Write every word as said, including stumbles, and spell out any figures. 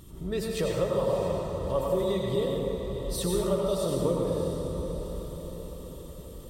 Mi teččeḍ aḍaṛ ɣef wayagi, swiɣ aṭas n waman.